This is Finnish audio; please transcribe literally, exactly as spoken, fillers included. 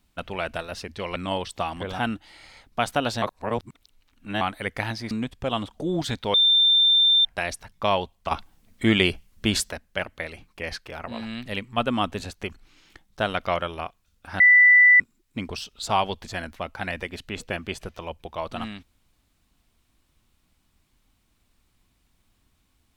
tulee tällaiset, jolle noustaan, mutta hän pääsi tällaiseen, eli hän siis nyt pelannut kuusitoista kautta yli piste per peli keskiarvolla. Mm-hmm. Eli matemaattisesti tällä kaudella hän niin kuin saavutti sen, että vaikka hän ei tekisi pisteen pistettä loppukautena, mm.